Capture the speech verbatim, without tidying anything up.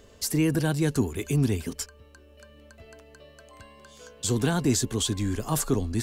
Streer de radiatoren inregelt. Zodra deze procedure afgerond is,